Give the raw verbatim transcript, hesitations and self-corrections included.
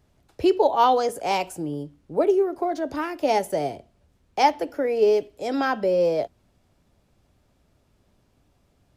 People always ask me, where do you record your podcast at? At the crib, in my bed.